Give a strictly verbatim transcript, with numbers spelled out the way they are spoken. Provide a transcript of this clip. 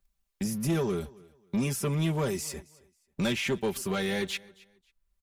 «Сделаю, не сомневайся», — нащупав свои очки,